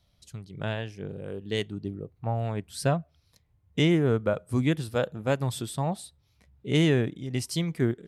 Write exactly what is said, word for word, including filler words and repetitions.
d'image, euh, l'aide au développement et tout ça. Et euh, bah, Vogels va, va dans ce sens et euh, il estime que